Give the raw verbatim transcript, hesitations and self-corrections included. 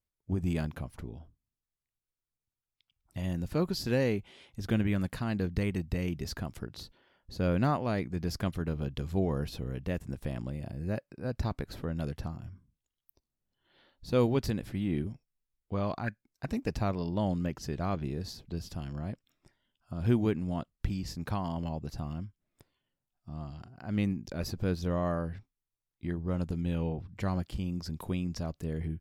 with the uncomfortable. And the focus today is going to be on the kind of day-to-day discomforts. So not like the discomfort of a divorce or a death in the family. That that topic's for another time. So what's in it for you? Well, I, I think the title alone makes it obvious this time, right? Uh, who wouldn't want peace and calm all the time? Uh, I mean, I suppose there are your run-of-the-mill drama kings and queens out there who